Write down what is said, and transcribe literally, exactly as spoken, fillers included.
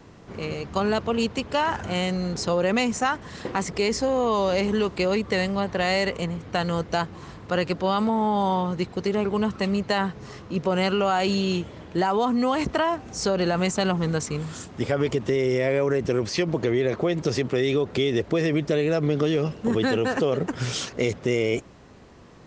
eh, con la política en sobremesa, así que eso es lo que hoy te vengo a traer en esta nota, para que podamos discutir algunos temitas y ponerlo ahí, la voz nuestra sobre la mesa de los mendocinos. Déjame que te haga una interrupción porque viene el cuento, siempre digo que después de Mirta Legrand vengo yo, como interruptor, este